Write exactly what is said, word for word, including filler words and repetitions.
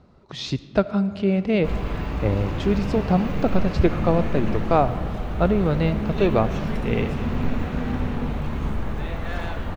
知った関係で、えー、中立を保った形で関わったりとか、あるいはね、例えば、えー